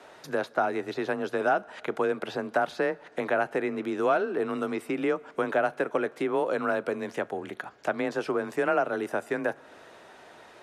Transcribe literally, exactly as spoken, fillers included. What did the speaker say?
de hasta dieciséis años de edad que pueden presentarse en carácter individual en un domicilio o en carácter colectivo en una dependencia pública. También se subvenciona la realización de